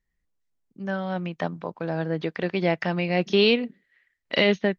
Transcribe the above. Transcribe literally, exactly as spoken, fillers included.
No, a mí tampoco, la verdad. Yo creo que ya acá me hay que ir. Este,